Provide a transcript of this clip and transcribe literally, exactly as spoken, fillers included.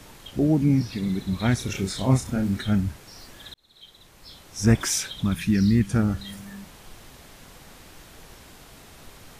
Boden, den wir mit dem Reißverschluss austreiben können. sechs mal vier Meter.